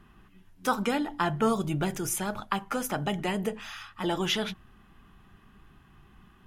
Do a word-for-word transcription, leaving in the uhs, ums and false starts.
Thorgal, à bord du bateau Sabre, accoste à Bagdad à la recherche